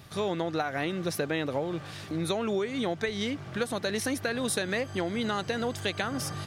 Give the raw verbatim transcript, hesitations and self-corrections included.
Au nom de la reine, là, c'était bien drôle. Ils nous ont loués, ils ont payé, puis là, ils sont allés s'installer au sommet, ils ont mis une antenne haute fréquence.